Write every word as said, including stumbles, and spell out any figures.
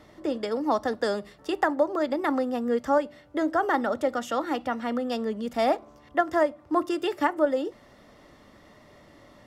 Tiền để ủng hộ thần tượng chỉ tầm bốn mươi đến năm mươi ngàn người thôi, đừng có mà nổ trên con số hai trăm hai mươi ngàn người như thế. Đồng thời, một chi tiết khá vô lý